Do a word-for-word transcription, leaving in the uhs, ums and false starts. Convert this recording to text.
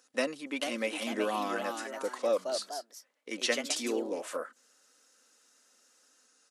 Then he became then he a hanger-on at the clubs, a genteel loafer.